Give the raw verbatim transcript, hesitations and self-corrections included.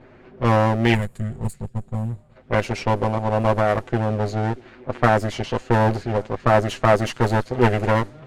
a méretű oszlopokon. Elsősorban, ahol a navár a különböző a fázis és a föld, illetve a fázis-fázis között rövidre